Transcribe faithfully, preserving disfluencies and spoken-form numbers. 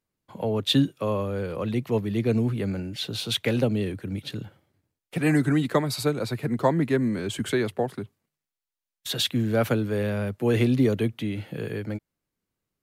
over tid og, og ligge, hvor vi ligger nu, jamen, så, så skal der mere økonomi til. Kan den økonomi komme af sig selv? Altså, kan den komme igennem øh, succes og sportsligt? Så skal vi i hvert fald være både heldige og dygtige. Øh, men